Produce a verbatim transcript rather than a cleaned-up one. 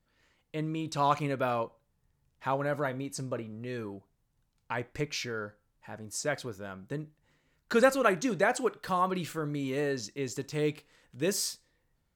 and me talking about how whenever I meet somebody new, I picture having sex with them, then because that's what I do. That's what comedy for me is, is to take this